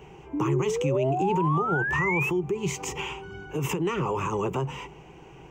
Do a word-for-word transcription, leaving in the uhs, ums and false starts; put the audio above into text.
by rescuing even more powerful beasts. For now, however,